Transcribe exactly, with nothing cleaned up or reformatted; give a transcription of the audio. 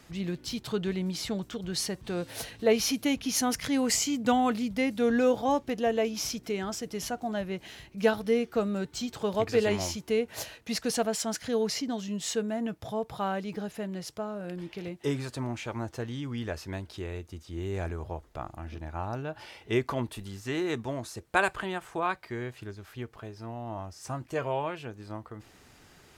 Le titre de l'émission autour de cette laïcité qui s'inscrit aussi dans l'idée de l'Europe et de la laïcité. Hein. C'était ça qu'on avait gardé comme titre, Europe Exactement. Et laïcité, puisque ça va s'inscrire aussi dans une semaine propre à Aligre F M, n'est-ce pas, euh, Michele ? Exactement, chère Nathalie. Oui, la semaine qui est dédiée à l'Europe hein, en général. Et comme tu disais, bon, c'est pas la première fois que Philosophie au présent euh, s'interroge, disons comme